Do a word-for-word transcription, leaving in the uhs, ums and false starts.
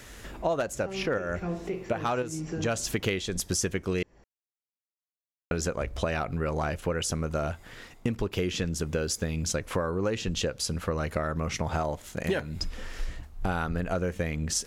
all that stuff, sure. But how does justification specifically, how does it like play out in real life? What are some of the implications of those things, like for our relationships and for like our emotional health and yeah. um, and other things?